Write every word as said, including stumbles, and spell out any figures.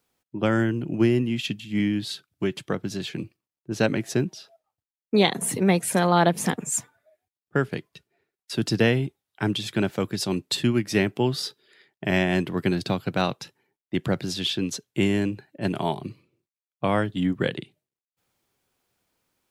learn when you should use which preposition. Does that make sense? Yes, it makes a lot of sense. Perfect. So today, I'm just going to focus on two examples, and we're going to talk about the prepositions in and on. Are you ready?